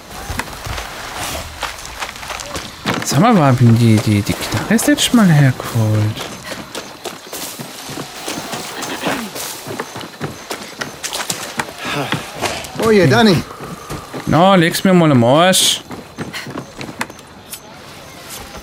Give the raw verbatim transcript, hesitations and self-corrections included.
Sag mal, wo haben die, die, die Gitarre ist jetzt schon mal hergeholt? Oh je, Danny. Na, no, leg's mir mal am Arsch.